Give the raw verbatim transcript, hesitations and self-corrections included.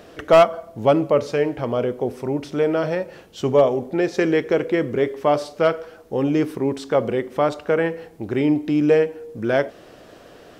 का one percent हमारे को फ्रूट्स लेना है। सुबह उठने से लेकर के ब्रेकफास्ट तक ओनली फ्रूट्स का ब्रेकफास्ट करें। ग्रीन टी लें, ब्लैक